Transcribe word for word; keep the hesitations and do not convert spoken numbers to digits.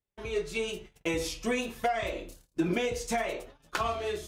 Me a G and Street Fame, the mixtape coming.